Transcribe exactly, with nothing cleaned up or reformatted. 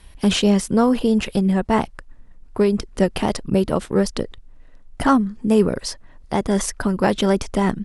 and she has no hinge in her back," grinned the cat made of worsted. "Come, neighbors, let us congratulate them."